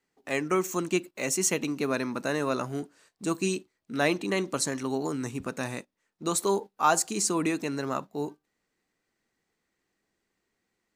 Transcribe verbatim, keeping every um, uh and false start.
Android phone की एक ऐसी सेटिंग के बारे में बताने वाला हूं जो कि निन्यानवे परसेंट लोगों को नहीं पता है। दोस्तों आज की इस वीडियो के अंदर मैं आपको